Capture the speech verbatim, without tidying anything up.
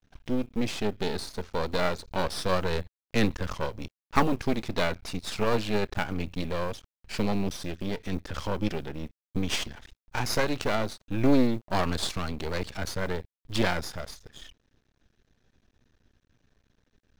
محدود میشه به استفاده از آثار انتخابی. همونطوری که در تیتراژ طعم گیلاس شما موسیقی انتخابی رو دارید میشنوید. اثری که از لوی آرمسترانگ و یک اثر جاز هستش.